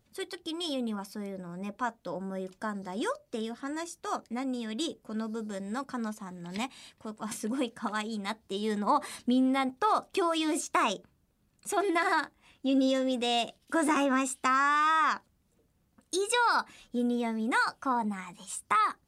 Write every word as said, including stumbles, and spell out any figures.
そういう時にユニはそういうのをねパッと思い浮かんだよっていう話と、何よりこの部分のかのさんのねここはすごい可愛いなっていうのをみんなと共有したい、そんなユニ読みでございました。以上ユニ読みのコーナーでした。